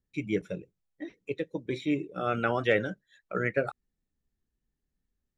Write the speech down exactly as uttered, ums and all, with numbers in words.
দিয়ে ফেলে। এটা খুব বেশি নেওয়া যায় না, কারণ এটার